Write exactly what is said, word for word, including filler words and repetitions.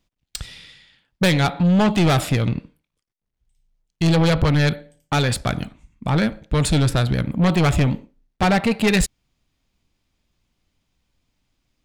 Venga, motivación. Y le voy a poner al español, ¿vale? Por si lo estás viendo. Motivación. ¿Para qué quieres